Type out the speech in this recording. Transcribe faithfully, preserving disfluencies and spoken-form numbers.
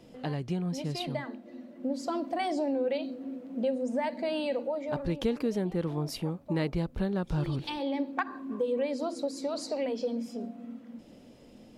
à la dénonciation. Nous sommes très honorés de vous accueillir aujourd'hui. Après quelques interventions, Nadia prend la parole. L'impact des réseaux sociaux sur les jeunes filles.